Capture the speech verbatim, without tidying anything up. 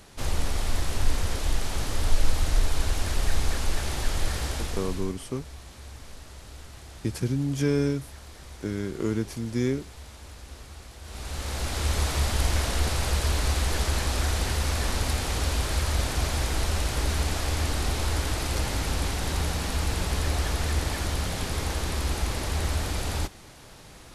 Daha doğrusu. Yeterince e, öğretildiği